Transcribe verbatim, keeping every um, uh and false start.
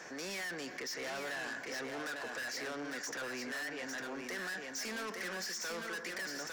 ni que se abra que alguna cooperación extraordinaria en algún tema, sino lo que hemos estado platicando,